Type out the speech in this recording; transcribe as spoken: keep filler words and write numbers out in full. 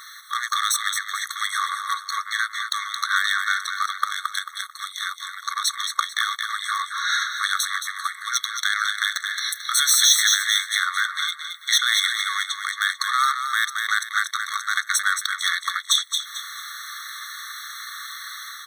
Amikor azt mondjuk, hogy konyha, akkor mire gondolunk? Eljárátunk adunk a legtöbbet konyhából. Amikor azt mondjuk, hogy teakonyha, vagy azt mondjuk, hogy most most örülnek, az összes jelet végig kell venni, és leírni, hogy, hogy mekkora, mert, mert, mert a partnerek ezt nem tudják, hogy